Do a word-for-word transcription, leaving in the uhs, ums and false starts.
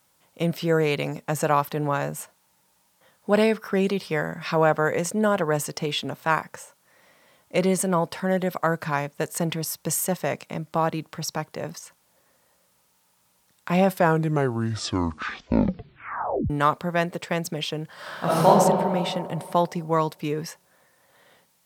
infuriating as it often was. What I have created here, however, is not a recitation of facts. It is an alternative archive that centers specific, embodied perspectives. I have found in my research that not prevent the transmission of false information and faulty worldviews.